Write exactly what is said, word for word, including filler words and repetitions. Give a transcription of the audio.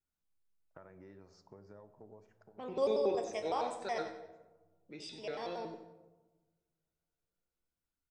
Caranguejo, essas coisas é algo que eu gosto de comer. Hamburgo, você gosta? Mexilhão.